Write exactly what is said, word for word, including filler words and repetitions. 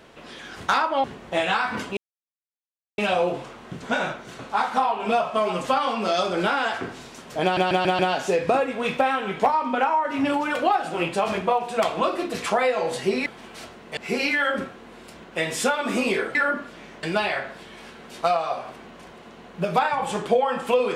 I'm on, and I, you know, I called him up on the phone the other night, and I, and I, and I said, buddy, we found your problem, but I already knew what it was when he told me bolted on. Look at the trails here, here, and some here, here, and there. Uh, the valves are pouring fluid.